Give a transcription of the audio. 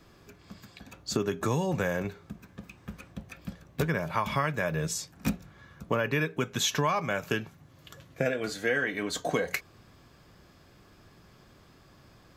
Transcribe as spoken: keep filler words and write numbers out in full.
So the goal then, look at that, how hard that is. When I did it with the straw method, then it was very, it was quick.